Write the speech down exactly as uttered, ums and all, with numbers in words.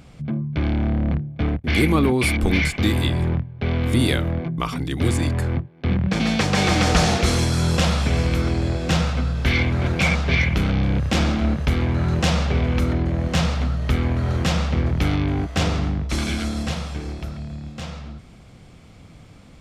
gemalos punkt de. Wir machen die Musik.